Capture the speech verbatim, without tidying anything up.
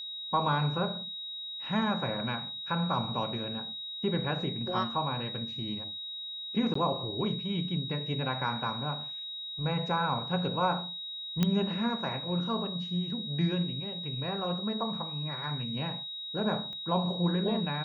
ประมาณสักห้าแสนอ่ะขั้นต่ำต่อเดือนอ่ะที่เป็น passive ว้า income เข้ามาในบัญชีเนี่ยพี่รู้สึกว่าโอ้โหพี่กินจินตนาการตามนะแม่เจ้าถ้าเกิดว่ามีเงินห้าแสนโอนเข้าบัญชีทุกเดือนอย่างเงี้ยถึงแม้เราจะไม่ต้องทำงานอย่างเงี้ยแล้วแบบลองคูณเล่นๆว นะ